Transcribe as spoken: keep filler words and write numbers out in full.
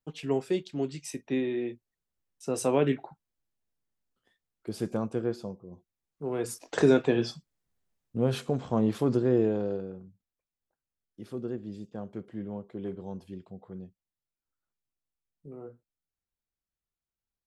qui l'ont fait et qui m'ont dit que c'était ça ça valait le coup. Que c'était intéressant, quoi. Ouais, c'était très intéressant. Ouais, je comprends. Il faudrait, heu, il faudrait visiter un peu plus loin que les grandes villes qu'on connaît. Ouais.